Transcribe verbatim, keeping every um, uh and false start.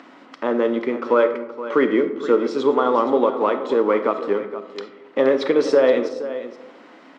and then you can click preview. So this is what my alarm will look like to wake up to. And it's going to say,